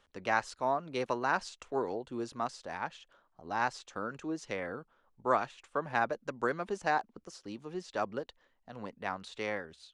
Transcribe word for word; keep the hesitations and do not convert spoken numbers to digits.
The Gascon gave a last twirl to his mustache, a last turn to his hair, brushed from habit the brim of his hat with the sleeve of his doublet, and went downstairs.